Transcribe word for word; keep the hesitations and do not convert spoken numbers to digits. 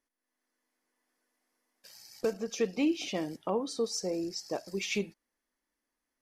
But the tradition also says that we should